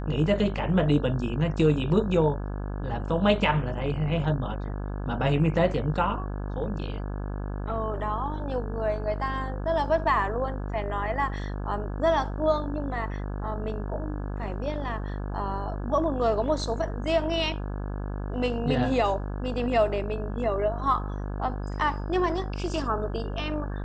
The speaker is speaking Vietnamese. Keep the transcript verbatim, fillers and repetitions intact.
nghĩ tới cái cảnh mà đi bệnh viện á, chưa gì bước vô là tốn mấy trăm là thấy thấy hơi mệt, mà bảo hiểm y tế thì không có, khổ vậy. Ờ đó, nhiều người người ta rất là vất vả luôn, phải nói là uh, rất là thương, nhưng mà uh, mình cũng phải biết là uh, mỗi một người có một số phận riêng ấy em. Mình mình yeah. hiểu, mình tìm hiểu để mình hiểu được họ. Uh, à nhưng mà nhá, khi chị hỏi một tí em